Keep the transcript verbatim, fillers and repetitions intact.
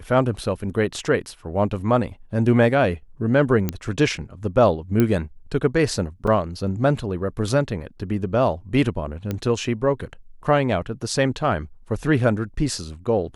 found himself in great straits for want of money, and Umegai, remembering the tradition of the bell of Mugen, took a basin of bronze and, mentally representing it to be the bell, beat upon it until she broke it, crying out at the same time for three hundred pieces of gold.